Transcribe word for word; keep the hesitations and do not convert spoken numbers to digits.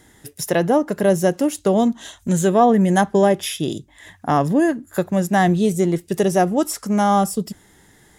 Пострадал как раз за то, что он называл имена палачей. Вы, как мы знаем, ездили в Петрозаводск на суд